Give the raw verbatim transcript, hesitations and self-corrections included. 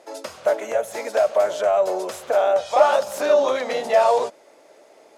Так я всегда, пожалуйста, поцелуй меня.